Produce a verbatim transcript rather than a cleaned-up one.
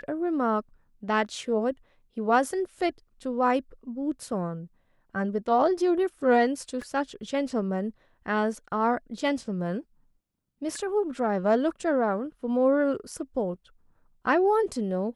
dropped a remark that showed he wasn't fit to wipe boots on, and with all due deference to such gentlemen as are gentlemen, Mister Hoopdriver looked around for moral support. "I want to know